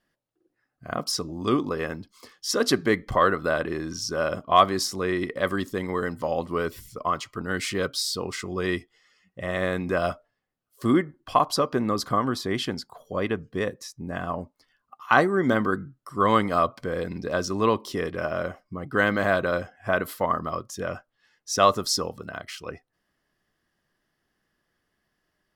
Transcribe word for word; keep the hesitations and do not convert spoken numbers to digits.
Absolutely. And such a big part of that is uh, obviously everything we're involved with, entrepreneurship, socially, and uh, food pops up in those conversations quite a bit now. I remember growing up, and as a little kid, uh, my grandma had a had a farm out uh, south of Sylvan, actually.